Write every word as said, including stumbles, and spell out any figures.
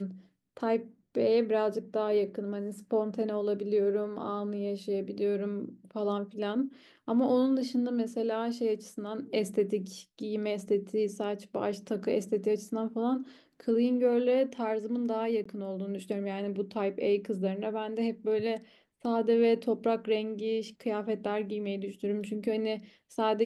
Type B'ye birazcık daha yakınım. Hani spontane olabiliyorum, anı yaşayabiliyorum falan filan. Ama onun dışında mesela şey açısından estetik, giyim estetiği, saç, baş, takı estetiği açısından falan clean girl'e tarzımın daha yakın olduğunu düşünüyorum. Yani bu Type A kızlarına ben de hep böyle sade ve toprak rengi kıyafetler giymeyi düşünüyorum. Çünkü hani sade